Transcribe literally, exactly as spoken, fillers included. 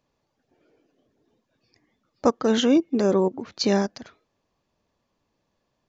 покажи дорогу в театр